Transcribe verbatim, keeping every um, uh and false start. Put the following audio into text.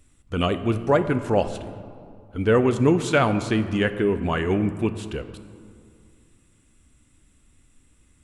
The night was bright and frosty, and there was no sound save the echo of my own footsteps.